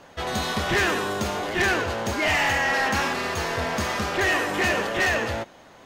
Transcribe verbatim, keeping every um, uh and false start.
Kill! Kill! Yeah! Kill! Kill! Kill!